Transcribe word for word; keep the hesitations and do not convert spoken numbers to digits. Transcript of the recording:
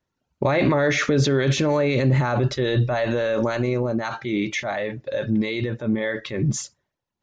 White Marsh was originally inhabited by the Lenni Lenape tribe of Native Americans.